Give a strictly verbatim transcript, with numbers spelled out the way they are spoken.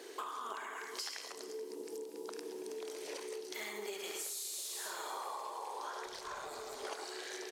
art. And it is so